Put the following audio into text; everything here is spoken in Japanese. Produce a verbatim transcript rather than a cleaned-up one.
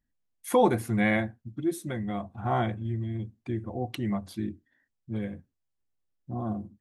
そうですね。ブリスベンが、はい、有名っていうか大きい街で、はい。